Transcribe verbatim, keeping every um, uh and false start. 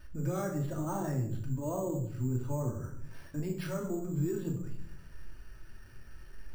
The guard's eyes bulged with horror, and he trembled visibly.